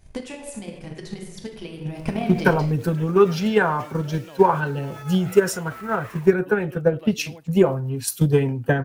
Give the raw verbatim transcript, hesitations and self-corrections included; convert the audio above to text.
Tutta la metodologia progettuale di I T S Macchinolarti direttamente dal P C di ogni studente.